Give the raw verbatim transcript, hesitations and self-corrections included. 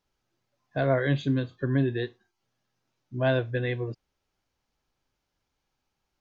Had our instruments permitted it, we might have been able to